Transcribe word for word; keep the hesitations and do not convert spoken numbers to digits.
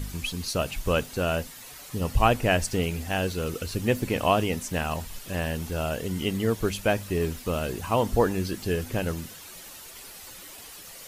and such, but uh, you know, podcasting has a, a significant audience now. And uh, in, in your perspective, uh, how important is it to kind of